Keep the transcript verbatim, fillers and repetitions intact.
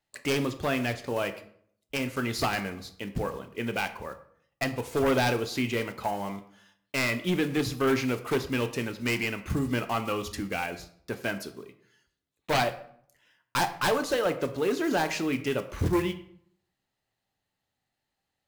Dame was playing next to, like, Anthony Simons in Portland in the backcourt. And before that, it was C J McCollum. And even this version of Chris Middleton is maybe an improvement on those two guys defensively. But I, I would say, like, the Blazers actually did a pretty